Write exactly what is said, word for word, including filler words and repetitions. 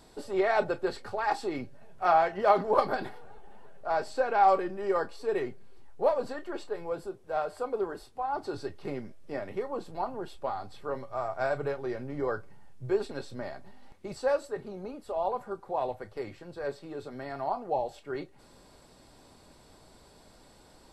This is the ad that this classy uh, young woman uh, set out in New York City. What was interesting was that uh, some of the responses that came in. Here was one response from uh, evidently a New York businessman. He says that he meets all of her qualifications as he is a man on Wall Street.